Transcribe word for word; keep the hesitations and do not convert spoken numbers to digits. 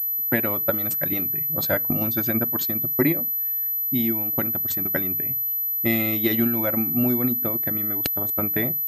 pero también es caliente, o sea, como un sesenta por ciento frío y un cuarenta por ciento caliente. Eh, y hay un lugar muy bonito que a mí me gusta bastante,